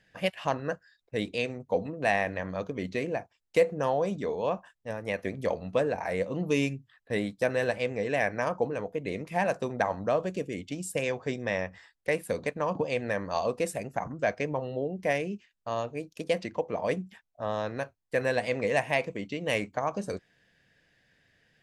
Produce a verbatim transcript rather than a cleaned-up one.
Headhunt á, thì em cũng là nằm ở cái vị trí là kết nối giữa uh, nhà tuyển dụng với lại ứng viên, thì cho nên là em nghĩ là nó cũng là một cái điểm khá là tương đồng đối với cái vị trí sale, khi mà cái sự kết nối của em nằm ở cái sản phẩm và cái mong muốn cái uh, cái cái giá trị cốt lõi. Uh, nó, cho nên là em nghĩ là hai cái vị trí này có cái sự